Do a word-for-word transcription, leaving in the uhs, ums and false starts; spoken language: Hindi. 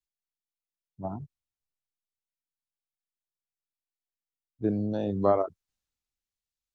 हाँ। दिन में एक बार आते